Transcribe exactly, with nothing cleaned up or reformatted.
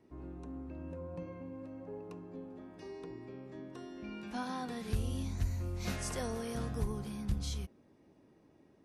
Poverty, still your golden